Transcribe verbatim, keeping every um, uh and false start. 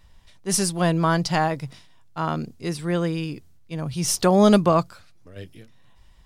This is when Montag um, is really, you know, he's stolen a book. Right, yeah.